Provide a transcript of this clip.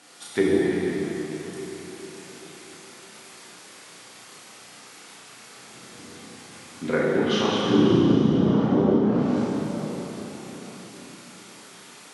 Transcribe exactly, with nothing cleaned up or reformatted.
Still. Recursos.